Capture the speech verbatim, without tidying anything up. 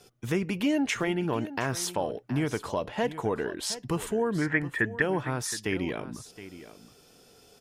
They began training on asphalt near the club headquarters before moving to Doha Stadium.